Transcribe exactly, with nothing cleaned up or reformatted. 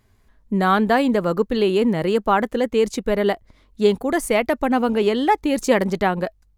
நான் தான் இந்த வகுப்பிலேயே நெறைய பாடத்துல தேர்ச்சி பெறல. என் கூட சேட்ட பண்ணவங்க எல்லாம் தேர்ச்சி அடைஞ்சுட்டாங்க.